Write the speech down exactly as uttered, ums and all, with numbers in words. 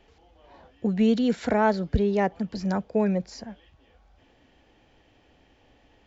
убери фразу приятно познакомиться